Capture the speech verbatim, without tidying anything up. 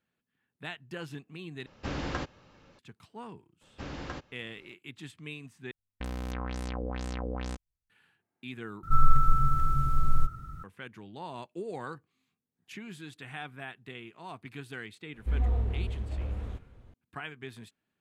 that doesn't mean that it's to close. It just means that either or federal law or chooses to have that day off because they're a state or federal agency, private business